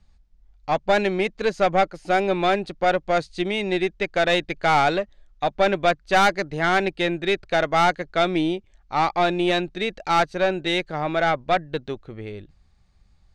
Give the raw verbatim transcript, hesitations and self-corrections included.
अपन मित्रसभक सङ्ग मञ्च पर पश्चिमी नृत्य करैत काल अपन बच्चाक ध्यान केन्द्रित करबाक कमी आ अनियन्त्रित आचरण देखि हमरा बड्ड दुख भेल।